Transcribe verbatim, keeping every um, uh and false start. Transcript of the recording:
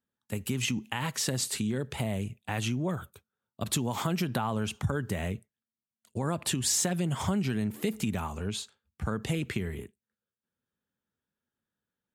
that gives you access to your pay as you work, up to one hundred dollars per day or up to seven hundred fifty dollars per pay period.